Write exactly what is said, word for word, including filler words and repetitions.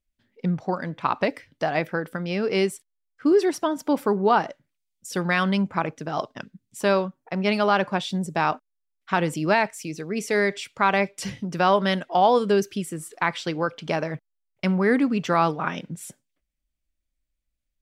important topic that I've heard from you is who's responsible for what surrounding product development. So I'm getting a lot of questions about how does U X, user research, product development, all of those pieces actually work together? And where do we draw lines?